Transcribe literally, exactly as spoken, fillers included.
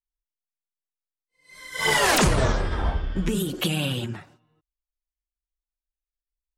B game.